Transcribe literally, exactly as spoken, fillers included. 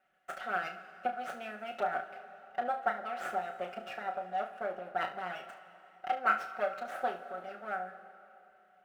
Time, it was nearly dark, and the father said they could travel no further that night, and must go to sleep where they were.